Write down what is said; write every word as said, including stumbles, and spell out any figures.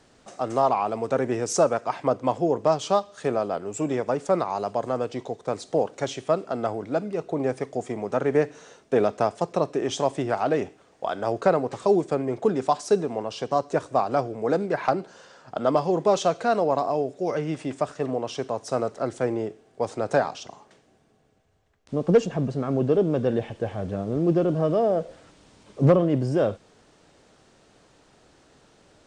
النار على مدربه السابق أحمد ماهور باشا خلال نزوله ضيفا على برنامج كوكتيل سبور، كشفا أنه لم يكن يثق في مدربه طيلة فترة إشرافه عليه، وأنه كان متخوفا من كل فحص للمنشطات يخضع له، ملمحا أن ماهور باشا كان وراء وقوعه في فخ المنشطات سنة ألفين واثني عشر. ما نقدرش نحبس مع مدرب ما دار لي حتى حاجة، المدرب هذا ضرني بزاف.